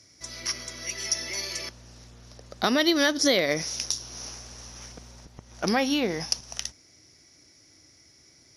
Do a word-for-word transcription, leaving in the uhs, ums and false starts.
I'm not even up there. I'm right here.